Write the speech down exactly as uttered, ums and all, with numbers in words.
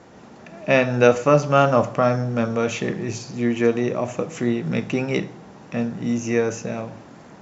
and the first month of Prime membership is usually offered free making IT an easier sell